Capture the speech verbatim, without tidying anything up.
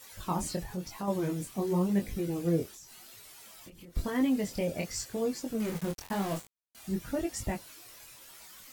cost of hotel rooms along the Camino routes. If you're planning to stay exclusively in hotels, you could expect